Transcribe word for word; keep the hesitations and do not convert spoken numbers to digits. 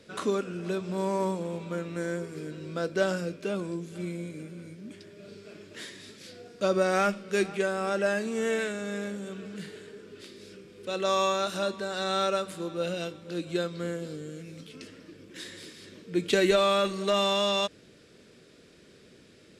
كل مؤمن مدحته فيه فبحقك عليهم فلا أحد أعرف بحقك منك بك يا الله.